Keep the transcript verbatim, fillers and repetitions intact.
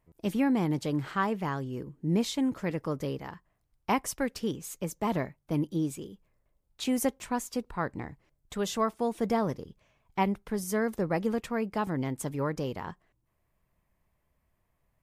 If you're managing high-value, mission-critical data, expertise is better than easy. Choose a trusted partner to assure full fidelity and preserve the regulatory governance of your data.